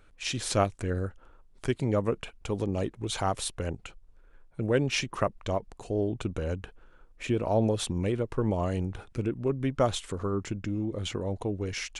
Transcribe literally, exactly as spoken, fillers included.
She sat there, thinking of it till the night was half spent, and when she crept up cold to bed, she had almost made up her mind that it would be best for her to do as her uncle wished,